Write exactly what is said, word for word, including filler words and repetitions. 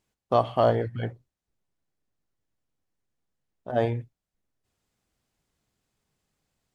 صح، ايوه فاكر. ايوه.